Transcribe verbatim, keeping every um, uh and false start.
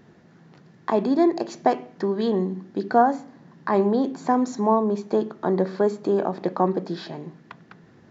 I didn't expect to win because I made some small mistakes on the first day of the competition